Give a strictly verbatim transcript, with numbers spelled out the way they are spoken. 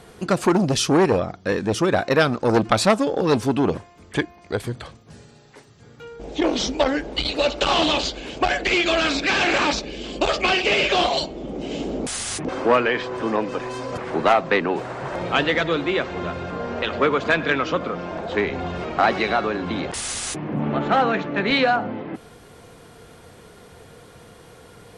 Nunca fueron de su era, de su era. Eran o del pasado o del futuro. Sí, es cierto. ¡Yo os maldigo a todos! ¡Maldigo las guerras! ¡Os maldigo! ¿Cuál es tu nombre? Judá Ben-Hur. Ha llegado el día, Judá. El juego está entre nosotros. Sí, ha llegado el día. Pasado este día...